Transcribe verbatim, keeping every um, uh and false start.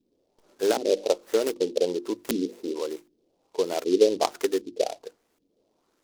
L'area attrazioni comprende tutti gli scivoli, con arrivo in vasche dedicate.